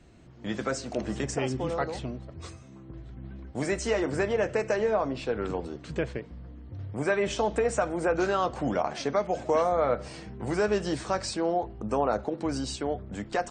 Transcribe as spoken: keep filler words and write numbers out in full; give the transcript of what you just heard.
Il n'était pas si compliqué que ça. C'est une distraction. Vous étiez, vous aviez la tête ailleurs, Michel, aujourd'hui. Tout à fait. Vous avez chanté, ça vous a donné un coup, là. Je ne sais pas pourquoi. Vous avez dit fraction dans la composition du quatre.